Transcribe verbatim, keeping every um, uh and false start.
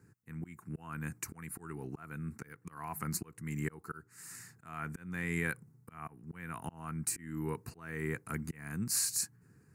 in week one, twenty-four to eleven. They, their offense looked mediocre. Uh, then they uh, went on to play against